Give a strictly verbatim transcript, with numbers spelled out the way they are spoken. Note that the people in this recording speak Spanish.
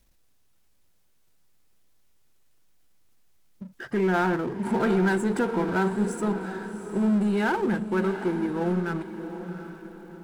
Claro, oye, me has hecho acordar justo un día, me acuerdo que llegó un amigo